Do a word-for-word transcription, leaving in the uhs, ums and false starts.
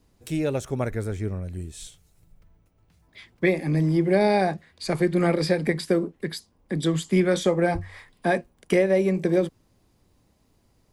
Aquí a les comarques de Girona, Lluís? Bé, en el llibre s'ha fet una recerca exhaustiva sobre eh, què deien també els